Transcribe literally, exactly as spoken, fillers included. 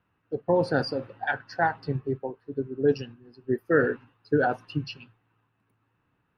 The process of attracting people to the religion is referred to as teaching.